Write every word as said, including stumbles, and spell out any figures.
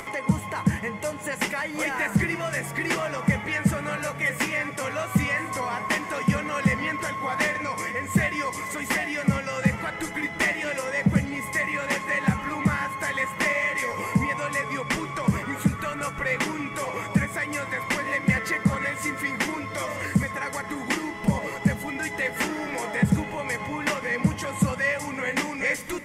te gusta, entonces calla. Hoy te escribo, describo lo que pienso, no lo que siento. Lo siento, atento, yo no le miento al cuaderno. En serio, soy serio, no lo dejo a tu criterio. Lo dejo en misterio, desde la pluma hasta el estéreo. Miedo le dio puto, insulto no pregunto. Tres años después le me haché con él sin fin juntos. Me trago a tu grupo, te fundo y te fumo. Te escupo, me pulo de muchos o de uno en uno. Es tu